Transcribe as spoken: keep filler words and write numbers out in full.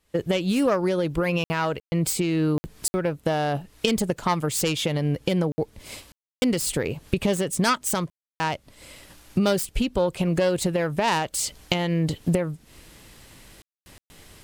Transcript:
that you are really bringing out into sort of the into the conversation in in the industry, because it's not something that most people can go to their vet and their